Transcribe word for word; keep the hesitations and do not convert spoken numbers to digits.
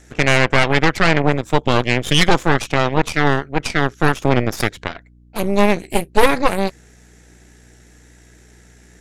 Looking at it that way, they're trying to win the football game. So you go first, John. What's your what's your first one in the six pack? I'm gonna if they're gonna